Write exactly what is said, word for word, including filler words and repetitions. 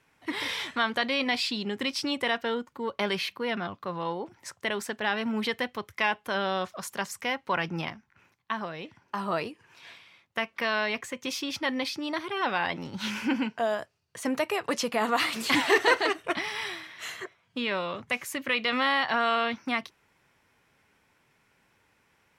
Mám tady naší nutriční terapeutku Elišku Jemelkovou, s kterou se právě můžete potkat v ostravské poradně. Ahoj. Ahoj. Tak jak se těšíš na dnešní nahrávání? Uh, jsem také v očekávání. Jo, tak si projdeme uh, nějaký